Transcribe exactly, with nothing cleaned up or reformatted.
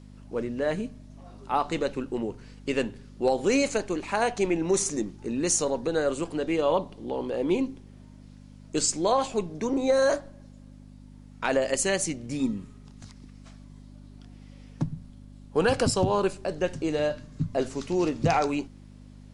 ولله عاقبة الأمور. إذن وظيفة الحاكم المسلم اللي لسه ربنا يرزقنا به يا رب اللهم أمين إصلاح الدنيا على أساس الدين. هناك صوارف أدت إلى الفتور الدعوي